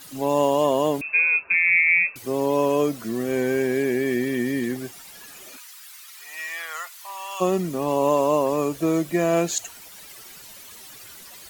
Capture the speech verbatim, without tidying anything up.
from the grave. Here another guest